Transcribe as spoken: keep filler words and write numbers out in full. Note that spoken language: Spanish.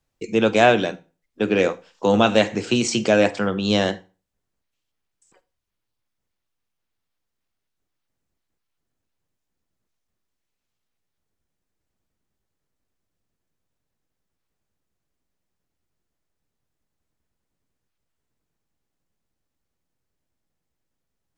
de lo que hablan, yo creo, como más de, de física, de astronomía.